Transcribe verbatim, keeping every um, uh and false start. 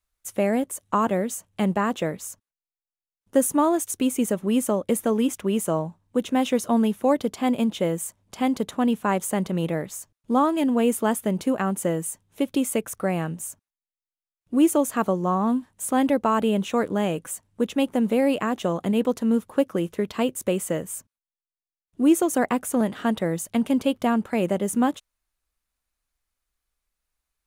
ferrets, otters, and badgers. The smallest species of weasel is the least weasel, which measures only four to ten inches, ten to twenty-five centimeters, long and weighs less than two ounces, fifty-six grams. Weasels have a long, slender body and short legs, which make them very agile and able to move quickly through tight spaces. Weasels are excellent hunters and can take down prey that is much